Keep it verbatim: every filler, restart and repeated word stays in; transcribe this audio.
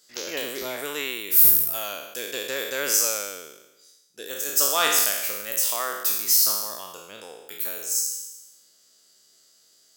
you know, really, uh, there, there, there's a, it's a wide spectrum, and it's hard to be somewhere on the middle, because